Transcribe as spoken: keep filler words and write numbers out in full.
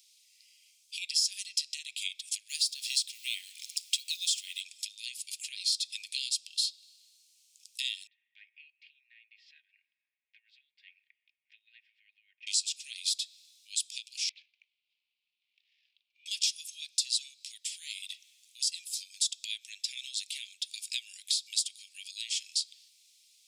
He decided to dedicate the rest of his career to illustrating the life of Christ in the Gospels. And by eighteen ninety-seven, the resulting The Life of Our Lord Jesus Christ was published. Much of what Tissot portrayed was influenced by Brentano's account of Emmerich's mystical revelations.